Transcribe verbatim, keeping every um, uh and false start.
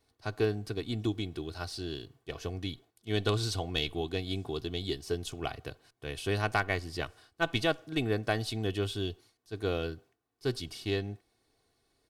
它跟这个印度病毒它是表兄弟，因为都是从美国跟英国这边衍生出来的，对，所以它大概是这样。那比较令人担心的就是这个这几天